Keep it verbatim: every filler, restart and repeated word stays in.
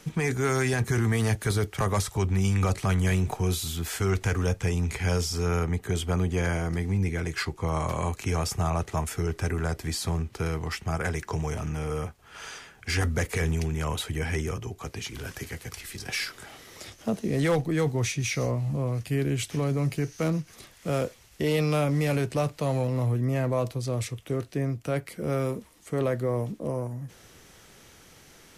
Még uh, ilyen körülmények között ragaszkodni ingatlanjainkhoz, földterületeinkhez, uh, miközben ugye még mindig elég sok a, a kihasználatlan földterület, viszont uh, most már elég komolyan uh, zsebbe kell nyúlni ahhoz, hogy a helyi adókat és illetékeket kifizessük. Hát igen, jog, jogos is a, a kérés tulajdonképpen. Én mielőtt láttam volna, hogy milyen változások történtek, főleg a, a